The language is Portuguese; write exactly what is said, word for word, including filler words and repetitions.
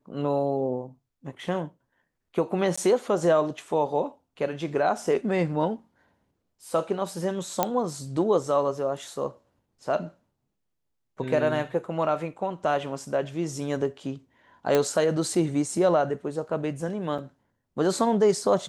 no. Como é que chama? Que eu comecei a fazer aula de forró, que era de graça, eu e meu irmão. Só que nós fizemos só umas duas aulas, eu acho só, sabe? Porque era na Hum, época que eu morava em Contagem, uma cidade vizinha daqui. Aí eu saía do serviço e ia lá, depois eu acabei desanimando. Mas eu só não dei sorte